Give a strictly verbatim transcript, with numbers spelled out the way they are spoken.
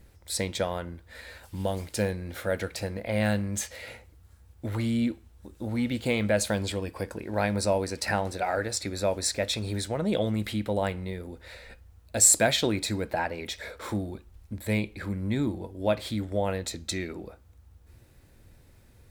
Saint John, Moncton, Fredericton, and we we became best friends really quickly. Ryan was always a talented artist. He was always sketching. He was one of the only people I knew, especially too at that age, who they who knew what he wanted to do